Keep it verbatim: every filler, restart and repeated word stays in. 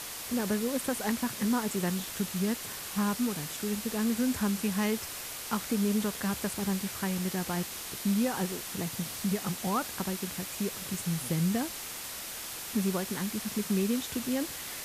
Genau, aber so ist das einfach immer, als sie dann studiert haben oder ins Studium gegangen sind, haben sie halt auch den Nebenjob gehabt, das war dann die freie Mitarbeit hier, also vielleicht nicht hier am Ort, aber jedenfalls hier auf diesem Sender. Sie wollten eigentlich was mit Medien studieren,